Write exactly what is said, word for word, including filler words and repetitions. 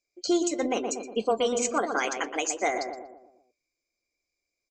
Key to the Mint before being disqualified and placed third.